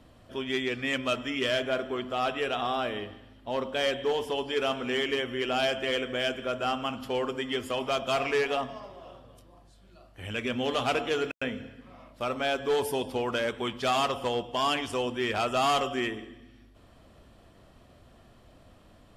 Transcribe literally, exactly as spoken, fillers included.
तुझे ये नेमत दी है, अगर कोई ताजिर आए और कहे दो सौ दिरहम ले ले, विलायत अहल बैत का दामन छोड़ दीजिए, सौदा कर लेगा? कहने लगे मौला हरगिज़ नहीं। फरमाया दो सौ थोड़ा है, कोई चार सौ पांच सौ दे, हजार दे।